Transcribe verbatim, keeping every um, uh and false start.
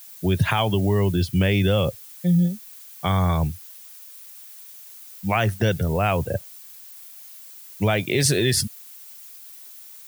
with how the world is made up, mm-hmm. um, life doesn't allow that. Like it's it's